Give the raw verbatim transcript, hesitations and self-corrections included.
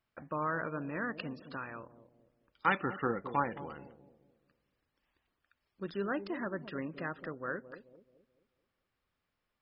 A bar of American style. I prefer a quiet one. Would you like to have a drink after work?